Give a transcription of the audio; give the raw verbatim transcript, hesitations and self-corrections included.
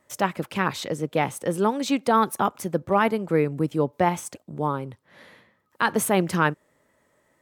stack of cash as a guest, as long as you dance up to the bride and groom with your best wine. At the same time,